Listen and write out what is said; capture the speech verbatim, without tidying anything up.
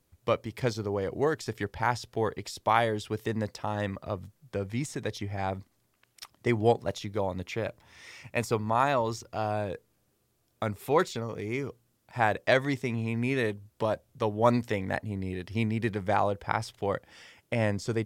But because of the way it works, if your passport expires within the time of the visa that you have, they won't let you go on the trip. And so Miles, uh, unfortunately, had everything he needed, but the one thing that he needed. He needed a valid passport. And so they